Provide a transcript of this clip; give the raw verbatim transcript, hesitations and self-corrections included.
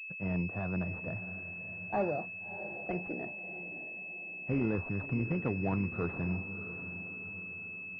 and have a nice day. I will. Thank you, Nick. Hey listeners, can you think of one person